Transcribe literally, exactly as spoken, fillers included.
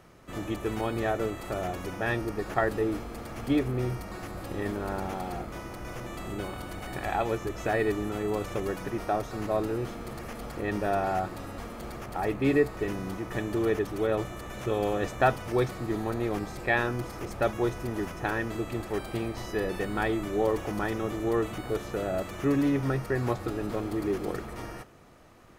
to get the money out of uh, the bank with the card they give me, and uh, you know, I was excited. You know, it was over three thousand dollars, and uh, I did it, and you can do it as well. So stop wasting your money on scams. Stop wasting your time looking for things uh, that might work or might not work, because uh, truly, my friend, most of them don't really work.